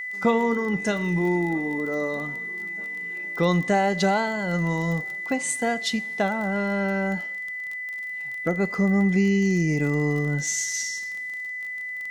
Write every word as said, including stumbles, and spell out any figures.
con un tamburo contagiamo questa città proprio come un virus.